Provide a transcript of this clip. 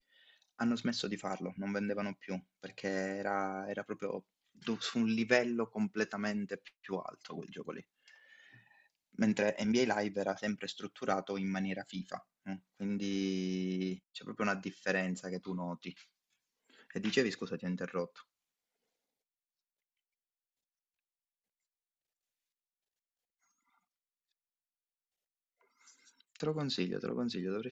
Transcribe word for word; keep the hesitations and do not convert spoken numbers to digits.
Hanno smesso di farlo, non vendevano più, perché era, era proprio du- su un livello completamente più alto quel gioco lì. Mentre N B A Live era sempre strutturato in maniera FIFA, no? Quindi c'è proprio una differenza che tu noti. E dicevi, scusa, ti ho interrotto. Te lo consiglio, te lo consiglio, dovresti